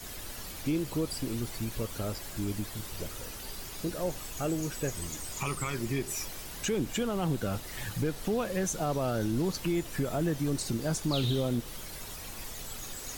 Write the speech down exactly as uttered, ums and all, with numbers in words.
dem kurzen Industrie-Podcast für die gute Sache. Und auch hallo Steffen. Hallo Kai, wie geht's? Schön, schöner Nachmittag. Bevor es aber losgeht, für alle, die uns zum ersten Mal hören,